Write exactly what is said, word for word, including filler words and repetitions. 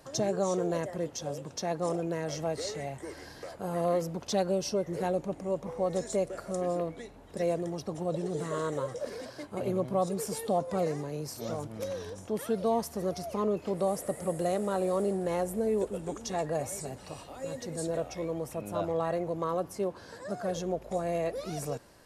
Čega on ne priča, zbog čega on ne žvaće, zbog čega još uvijek Mihajlo prohodao tek pre jedno možda godinu dana. Ima problem sa stopalima isto. Tu su i dosta, znači stvarno je tu dosta problema, ali oni ne znaju zbog čega je sve to. Znači da ne računamo sad samo laringomalaciju, da kažemo ko je izlet.